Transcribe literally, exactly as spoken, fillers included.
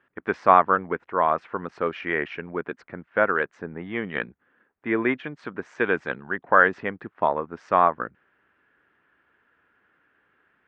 If the sovereign withdraws from association with its confederates in the Union, the allegiance of the citizen requires him to follow the sovereign.